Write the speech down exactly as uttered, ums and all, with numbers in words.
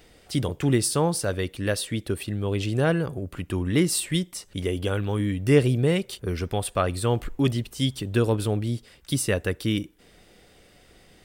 dans tous les sens avec la suite au film original, ou plutôt les suites. Il y a également eu des remakes, je pense par exemple au diptyque de Rob Zombie qui s'est attaqué